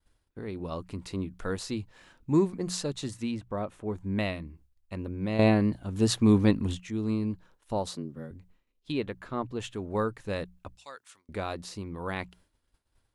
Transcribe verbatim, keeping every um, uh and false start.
Very well, continued Percy. Movements such as these brought forth men, and the man of this movement was Julian Felsenburgh. He had accomplished a work that, apart from God, seemed miraculous.